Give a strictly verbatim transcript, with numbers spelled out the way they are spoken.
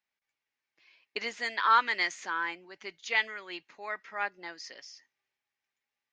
It is an ominous sign with a generally poor prognosis.